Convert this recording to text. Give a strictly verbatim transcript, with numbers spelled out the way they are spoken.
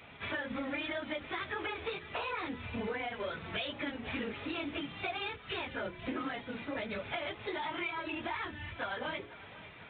Los burritos de Taco Bell te esperan. Huevos, bacon, crujiente y tres quesos. No es un sueño, es la realidad. Solo es